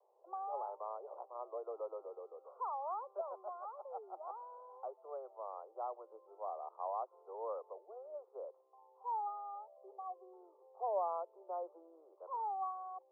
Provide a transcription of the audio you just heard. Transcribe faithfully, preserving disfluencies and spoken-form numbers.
妈，要来吗？要来吗？来来来来来来来。好啊，到哪里啊？哎，对嘛，应该要问这句话了。好啊 ，Sure, but where is it? 好啊 ，D nine V。好啊 ，D nine V。好啊。